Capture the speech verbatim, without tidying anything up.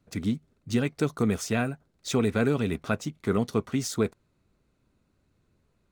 Guy, directeur commercial, sur les valeurs et les pratiques que l'entreprise souhaite